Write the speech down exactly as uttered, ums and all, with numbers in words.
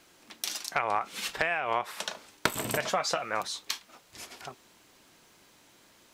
Alright, power off. Let's try something else.